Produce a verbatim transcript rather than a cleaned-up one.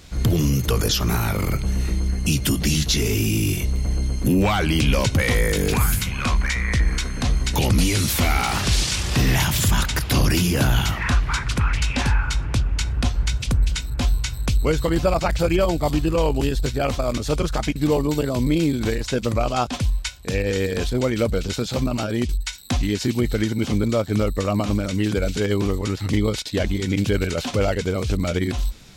Punto de sonar. Y tu D J, Wally López. Wally López. Comienza La Factoría. Pues comienza La Factoría, un capítulo muy especial para nosotros, capítulo número mil de este programa. Eh, soy Wally López, esto es Onda Madrid y estoy muy feliz, muy contento haciendo el programa número mil delante de unos buenos amigos y aquí en Inter, de la escuela que tenemos en Madrid.